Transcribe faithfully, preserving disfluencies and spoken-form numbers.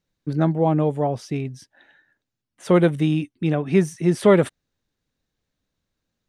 was number one overall seeds. Sort of the you know, his his sort of